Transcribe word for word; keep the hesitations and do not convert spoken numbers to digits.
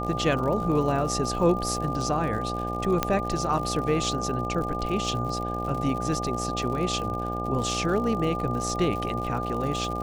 The general who allows his hopes and desires to affect his observations and interpretations of the existing situation will surely make a mistake in calculation.